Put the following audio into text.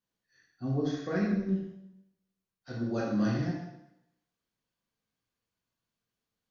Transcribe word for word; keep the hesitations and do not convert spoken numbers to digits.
and was frightened at what might happen.